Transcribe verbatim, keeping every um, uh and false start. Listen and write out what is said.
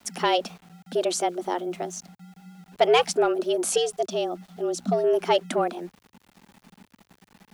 It's a kite, Peter said without interest. But next moment he had seized the tail and was pulling the kite toward him.